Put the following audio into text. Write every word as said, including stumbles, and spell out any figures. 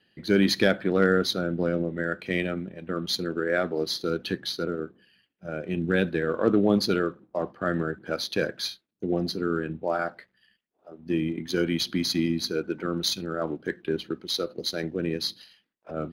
Ixodes scapularis, Amblyomma americanum, and Dermacentor variabilis, the ticks that are uh, in red there, are the ones that are our primary pest ticks. The ones that are in black, uh, the Ixodes species, uh, the Dermacentor albopictus, Rhipocephalus sanguineus, uh,